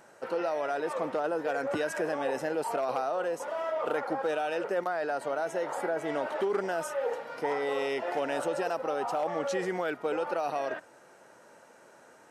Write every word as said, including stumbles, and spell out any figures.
Contratos laborales con todas las garantías que se merecen los trabajadores, recuperar el tema de las horas extras y nocturnas, que con eso se han aprovechado muchísimo del pueblo trabajador.